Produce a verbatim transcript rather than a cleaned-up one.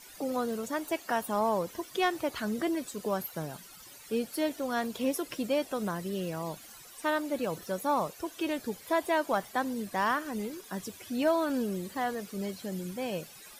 공원으로 산책 가서 토끼한테 당근을 주고 왔어요. 일주일 동안 계속 기대했던 날이에요. 사람들이 없어서 토끼를 독차지하고 왔답니다 하는 아주 귀여운 사연을 보내주셨는데